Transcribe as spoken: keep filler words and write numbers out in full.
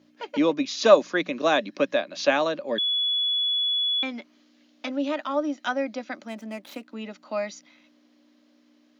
You will be so freaking glad you put that in a salad or... And, and we had all these other different plants in there. Chickweed, of course.